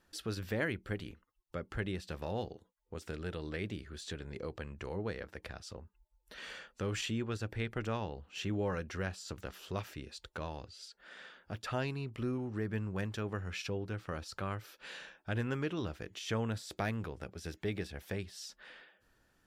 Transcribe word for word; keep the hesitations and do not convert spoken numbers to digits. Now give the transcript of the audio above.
This was very pretty, but prettiest of all was the little lady who stood in the open doorway of the castle. Though she was a paper doll, she wore a dress of the fluffiest gauze. A tiny blue ribbon went over her shoulder for a scarf, and in the middle of it shone a spangle that was as big as her face.